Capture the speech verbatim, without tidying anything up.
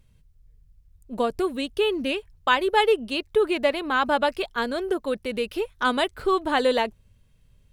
গত উইকেণ্ডে পারিবারিক গেট টুগেদারে মা বাবাকে আনন্দ করতে দেখে আমার খুব ভালো লাগছে।